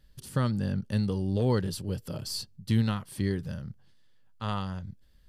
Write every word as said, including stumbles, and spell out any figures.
from them, and the Lord is with us. Do not fear them. Um,